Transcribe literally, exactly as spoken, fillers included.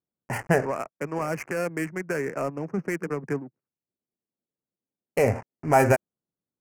Eu, a- eu não acho que é a mesma ideia. Ela não foi feita pra obter lucro. É, mas